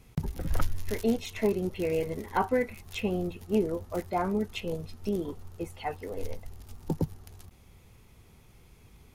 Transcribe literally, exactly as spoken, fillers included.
For each trading period, an upward change U or downward change D is calculated.